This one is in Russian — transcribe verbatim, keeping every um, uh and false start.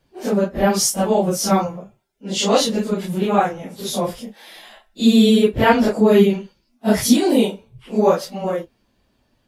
Это вот прям с того вот самого началось вот это вот вливание в тусовки. И прям такой активный год мой.